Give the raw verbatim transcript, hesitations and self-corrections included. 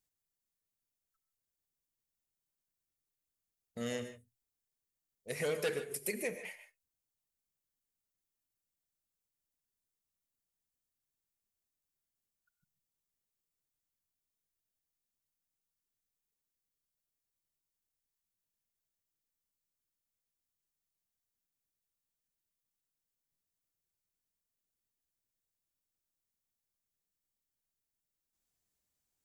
امم. انت كنت بتكتب؟